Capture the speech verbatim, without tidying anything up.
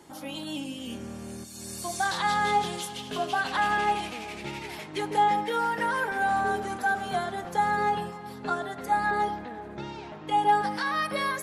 free. For my eyes, for my eyes, you can't do no wrong. You got me all the time, all the time. They don't understand.